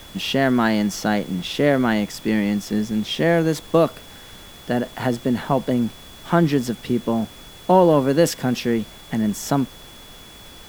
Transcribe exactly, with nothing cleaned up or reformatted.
and share my insight and share my experiences and share this book that has been helping hundreds of people all over this country and in some